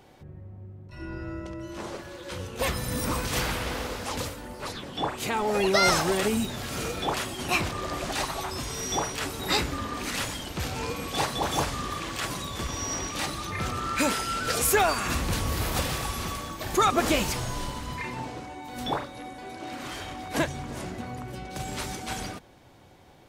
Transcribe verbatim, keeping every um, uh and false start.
Cowering already? Propagate!